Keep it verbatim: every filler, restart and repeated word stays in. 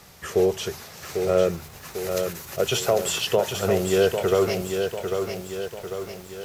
forty. Um, um, it just helps stop any uh, corrosion, yeah, corrosion, yeah, corrosion, yeah.